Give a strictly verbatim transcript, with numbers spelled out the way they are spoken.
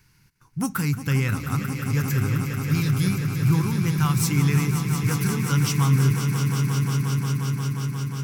Bu kayıtta yer alan yatırım, bilgi, yorum ve tavsiyeleri yatırım danışmanlığı